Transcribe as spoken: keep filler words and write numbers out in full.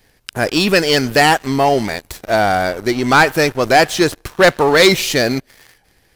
uh, even in that moment, uh, that you might think, well, that's just preparation